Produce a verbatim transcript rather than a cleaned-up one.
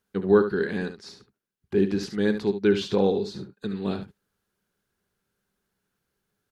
of worker ants. They dismantled their stalls and left.